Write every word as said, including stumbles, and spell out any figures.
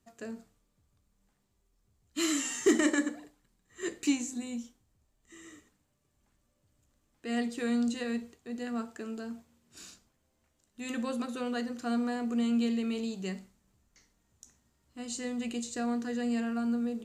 Pislik. Belki önce ödev hakkında. Düğünü bozmak zorundaydım. Tanımayan bunu engellemeliydi. Her şeyden önce geçici avantajdan yararlandım ve